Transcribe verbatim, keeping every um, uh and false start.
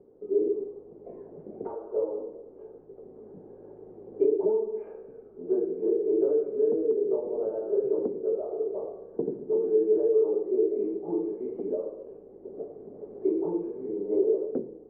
attente, écoute de Dieu et d'un Dieu dont on a l'impression qu'il ne parle pas. Donc je dirais volontiers écoute du silence, écoute du néant.